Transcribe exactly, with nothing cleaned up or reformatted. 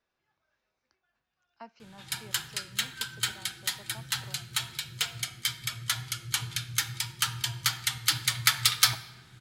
афина сбер джой вместе собираем свой заказ про